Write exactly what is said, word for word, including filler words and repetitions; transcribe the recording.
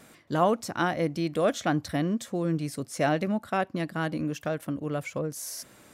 Laut A R D Deutschland Trend holen die Sozialdemokraten ja gerade in Gestalt von Olaf Scholz